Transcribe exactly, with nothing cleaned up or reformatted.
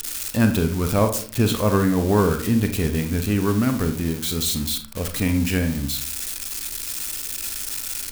ended without his uttering a word, indicating that he remembered the existence of King James.